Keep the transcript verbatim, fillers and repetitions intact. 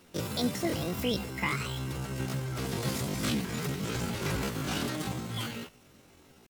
including Freedom Cry.